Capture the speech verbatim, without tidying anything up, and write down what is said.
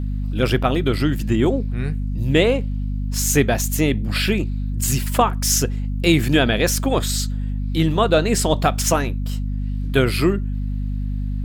Là, j'ai parlé de jeux vidéo, mm. mais Sébastien Boucher, dit Fox, est venu à ma rescousse. Il m'a donné son top cinq de jeux